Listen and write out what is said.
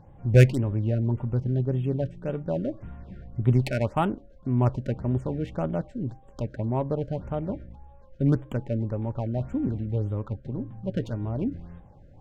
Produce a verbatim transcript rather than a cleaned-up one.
በቂ ነው በያመንኩበትን ነገር ይዤላችሁ ቀርባለሁ እንግዲህ ቀረፋን ማትጠቀሙ ሰዎች ካላችሁ እንድትጠቀሙ አበረታታለሁ የምትጠቀሙ ደግሞ ካላችሁ እንግዲህ በዛው ቀጥሉ በተጨማሪም